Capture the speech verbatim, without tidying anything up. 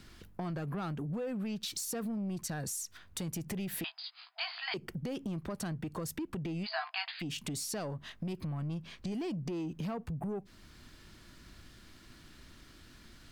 underground wey reach seven meters twenty-three feet. This lake dey important because people dey use am get fish to sell, make money. The lake dey help grow